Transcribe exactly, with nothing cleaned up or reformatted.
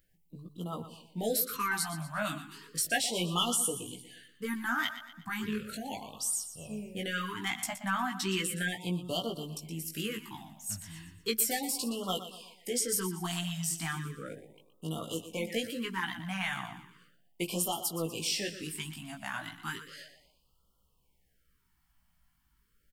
You know, most cars on the road, especially in my city, they're not brand new cars, yeah. you know, and that technology is not embedded into these vehicles. Mm-hmm. It sounds to me like this is a ways down the road. You know, it, they're thinking about it now because that's where they should be thinking about it. But